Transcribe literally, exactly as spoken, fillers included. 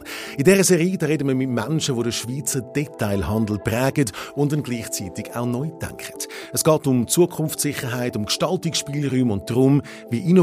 In dieser Serie reden wir mit Menschen, die den Schweizer Detailhandel prägen und ihn gleichzeitig auch neu denken. Es geht um Zukunftssicherheit, um Gestaltungsspielräume und darum, wie